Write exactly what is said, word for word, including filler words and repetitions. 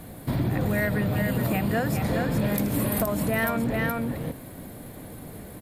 Wherever the cam goes, goes, and falls down, down.